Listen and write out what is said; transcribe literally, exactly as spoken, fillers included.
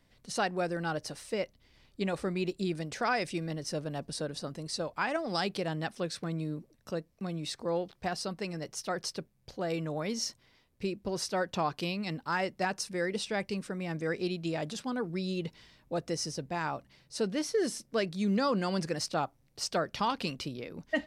decide whether or not it's a fit, you know, for me to even try a few minutes of an episode of something. So I don't like it on Netflix when you click, when you scroll past something and it starts to play noise. People start talking, and I that's very distracting for me. I'm very A D D. I just want to read what this is about. So this is like, you know, no one's going to stop start talking to you.